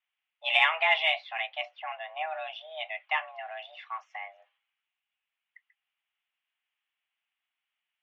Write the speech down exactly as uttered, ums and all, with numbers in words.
Il est engagé sur les questions de néologie et de terminologie française.